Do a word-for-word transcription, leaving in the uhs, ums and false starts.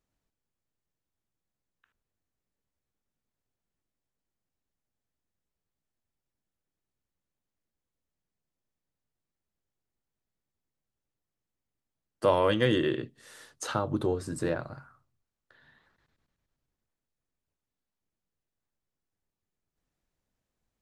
哦，应该也差不多是这样啊。